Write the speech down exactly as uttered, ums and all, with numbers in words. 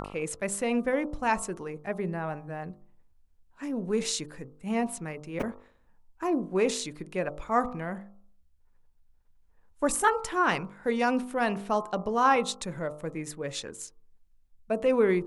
case by saying very placidly every now and then, "I wish you could dance, my dear. I wish you could get a partner." For some time, her young friend felt obliged to her for these wishes, but they were